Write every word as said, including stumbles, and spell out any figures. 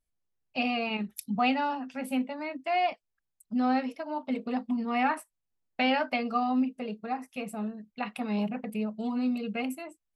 Eh, bueno, recientemente no he visto como películas muy nuevas, pero tengo mis películas que son las que me he repetido una y mil veces.